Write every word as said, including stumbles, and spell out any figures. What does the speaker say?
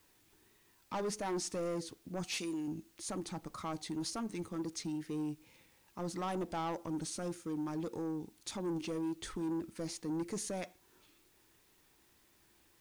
I was downstairs watching some type of cartoon or something on the T V. I was lying about on the sofa in my little Tom and Jerry twin vest and knicker set.